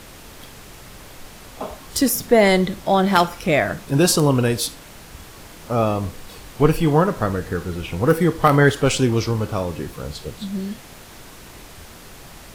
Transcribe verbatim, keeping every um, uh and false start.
to spend on health care. And this eliminates, um, what if you weren't a primary care physician? What if your primary specialty was rheumatology, for instance? Mm-hmm.